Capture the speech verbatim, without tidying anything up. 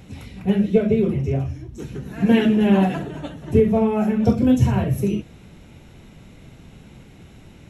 En, ja, det gjorde inte jag. Men eh, det var en dokumentärfilm